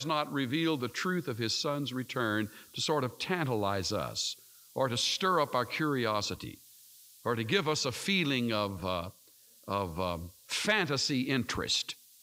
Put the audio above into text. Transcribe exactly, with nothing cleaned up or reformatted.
not revealed the truth of his Son's return to sort of tantalize us or to stir up our curiosity or to give us a feeling of, uh, of um, fantasy interest.